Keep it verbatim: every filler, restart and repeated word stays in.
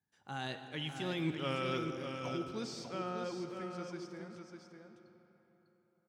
Uh, are you feeling uh, uh, hopeless uh, with things as they stand? As they stand?